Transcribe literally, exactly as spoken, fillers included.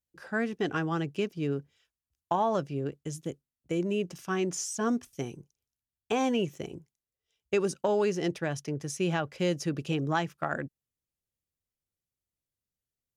encouragement I want to give you, all of you, is that they need to find something, anything. It was always interesting to see how kids who became lifeguards